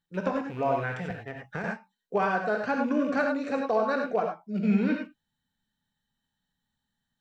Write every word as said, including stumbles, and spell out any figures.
แล้วต้องให้ผมรออีกนานแค่ไหนเนี่ยฮะกว่าจะขั้นนู่นขั้นนี้ขั้นตอนนั่นกว่าอื้อหือ